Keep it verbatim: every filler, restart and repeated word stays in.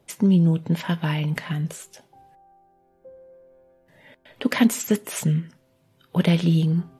Minuten verweilen kannst. Du kannst sitzen oder liegen